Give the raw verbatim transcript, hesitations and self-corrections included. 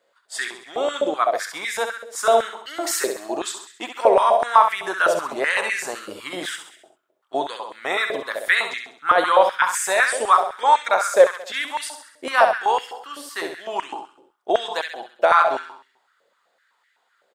Segundo a pesquisa, são inseguros e colocam a vida das mulheres em risco. O documento defende maior acesso a contraceptivos e aborto seguro. O deputado